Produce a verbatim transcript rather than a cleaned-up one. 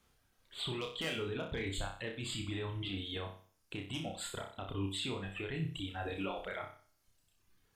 Sull'occhiello della presa è visibile un giglio, che dimostra la produzione fiorentina dell'opera.